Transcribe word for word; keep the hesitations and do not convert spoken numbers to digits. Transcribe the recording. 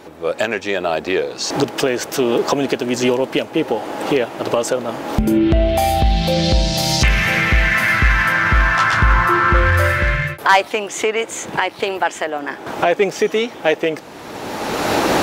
energy and ideas. Good place to communicate with European people here at Barcelona. I think cities, I think Barcelona. I think city, I think